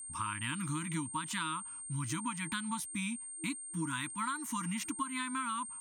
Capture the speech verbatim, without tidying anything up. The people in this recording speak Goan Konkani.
भाड्यान घर घेवपाच्या म्हज्या बजेटांत बसपी एक पुरायपणान फर्निश्ड पर्याय मेळप